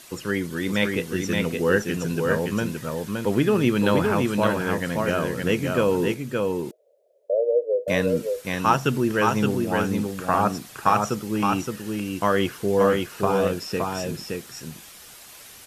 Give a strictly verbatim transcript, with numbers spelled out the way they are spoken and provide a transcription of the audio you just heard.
three remake it is in the work, it's in development, development. But we don't even know how far they're gonna go. They could go, they could go, and and possibly Resident Evil one, possibly possibly R E four, R E five, six, and